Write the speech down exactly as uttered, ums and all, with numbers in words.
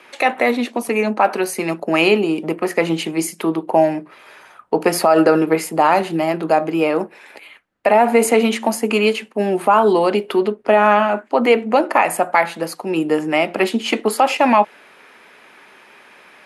que até a gente conseguiria um patrocínio com ele, depois que a gente visse tudo com o pessoal ali da universidade, né, do Gabriel, pra ver se a gente conseguiria, tipo, um valor e tudo pra poder bancar essa parte das comidas, né, pra gente, tipo, só chamar o